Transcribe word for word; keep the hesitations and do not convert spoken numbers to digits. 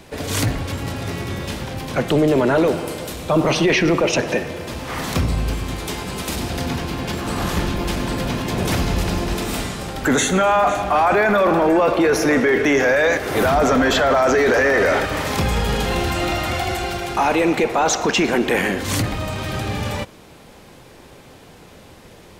अगर तुम इन्हें मना लो तो हम प्रोसीजर शुरू कर सकते हैं। कृष्णा आर्यन और महुआ की असली बेटी है। राज हमेशा राज ही रहेगा। आर्यन के पास कुछ ही घंटे हैं।